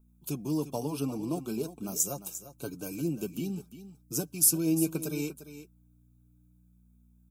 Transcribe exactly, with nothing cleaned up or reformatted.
Это было положено много лет назад, когда Линда Бин, записывая некоторые